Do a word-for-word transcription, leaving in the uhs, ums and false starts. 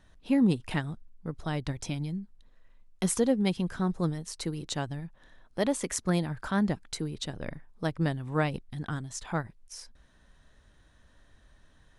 "Hear me, Count," replied D'Artagnan. "Instead of making compliments to each other, let us explain our conduct to each other, like men of right and honest hearts."